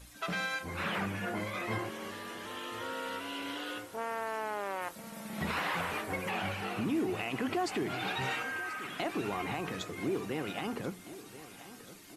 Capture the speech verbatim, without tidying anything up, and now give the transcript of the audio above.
New Anchor Custard. Everyone hankers for real dairy Anchor.